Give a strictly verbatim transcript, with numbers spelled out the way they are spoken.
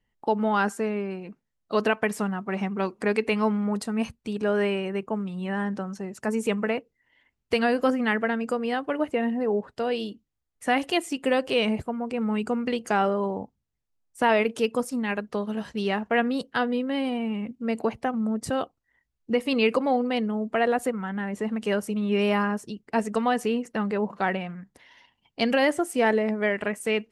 cómo hace otra persona. Por ejemplo, creo que tengo mucho mi estilo de, de comida, entonces casi siempre tengo que cocinar para mi comida por cuestiones de gusto y sabes que sí creo que es como que muy complicado saber qué cocinar todos los días. Para mí, a mí me, me cuesta mucho definir como un menú para la semana. A veces me quedo sin ideas y así como decís, tengo que buscar en, en redes sociales, ver recetas